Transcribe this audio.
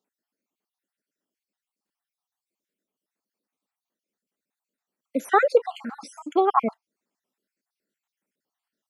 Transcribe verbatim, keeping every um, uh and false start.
E sence peki haksızlığa